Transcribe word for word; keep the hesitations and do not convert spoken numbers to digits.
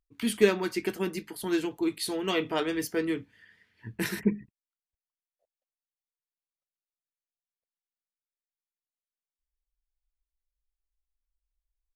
Plus que la moitié, quatre-vingt-dix pour cent des gens qui sont au nord, ils parlent même espagnol.